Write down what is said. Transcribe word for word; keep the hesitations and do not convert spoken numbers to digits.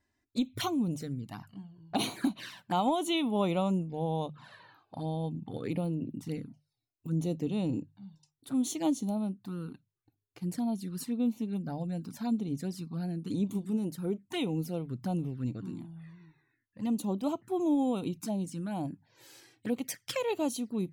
입학 문제입니다. 음. 나머지 뭐 이런 뭐, 어, 뭐 이런 이제 문제들은 좀 시간 지나면 또 괜찮아지고 슬금슬금 나오면 또 사람들이 잊어지고 하는데 이 부분은 절대 용서를 못하는 부분이거든요. 음. 왜냐면 저도 학부모 입장이지만 이렇게 특혜를 가지고